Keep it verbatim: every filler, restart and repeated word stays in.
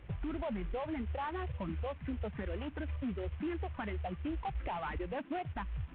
Turbo de doble entrada con dos punto cero litros y doscientos cuarenta y cinco caballos de fuerza.